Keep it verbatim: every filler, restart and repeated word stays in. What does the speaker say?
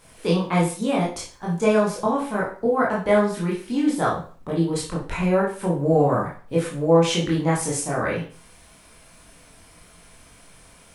Nothing as yet of Dale's offer or of Bell's refusal, but he was prepared for war, if war should be necessary.